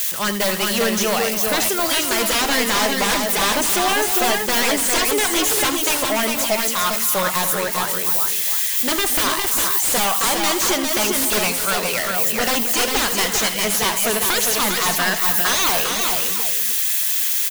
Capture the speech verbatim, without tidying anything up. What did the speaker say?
on there that you enjoy. Personally, my daughter and I love dinosaurs, but there is definitely something on TikTok for everyone. Number five, so I mentioned Thanksgiving earlier. What I did not mention is that for the first time ever, I